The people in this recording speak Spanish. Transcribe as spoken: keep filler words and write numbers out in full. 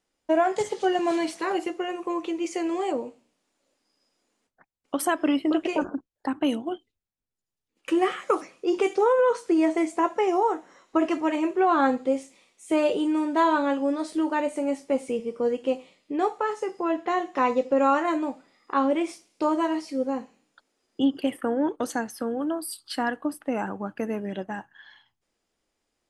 Pero antes ese problema no estaba, ese problema como quien dice nuevo. O sea, pero yo siento que Porque, está, está peor. claro, y que todos los días está peor. Porque, por ejemplo, antes se inundaban algunos lugares en específico de que no pase por tal calle, pero ahora no. Ahora es toda la ciudad. Y que son, o sea, son unos charcos de agua que de verdad.